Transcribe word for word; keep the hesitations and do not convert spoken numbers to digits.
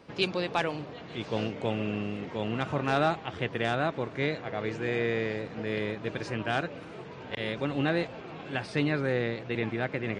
tiempo de parón. Y con, con, con una jornada ajetreada porque acabáis de, de, de presentar eh, bueno, una de las señas de, de identidad que tiene que